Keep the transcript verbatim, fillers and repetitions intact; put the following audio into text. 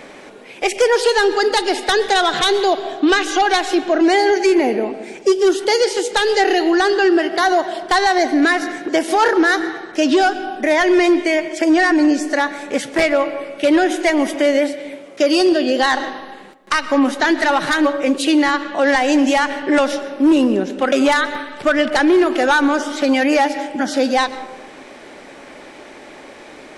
¿Es que no se dan cuenta que están trabajando más horas y por menos dinero? Y que ustedes están desregulando el mercado cada vez más, de forma que yo realmente, señora ministra, espero que no estén ustedes queriendo llegar a como están trabajando en China o en la India los niños, porque ya por el camino que vamos, señorías, no sé ya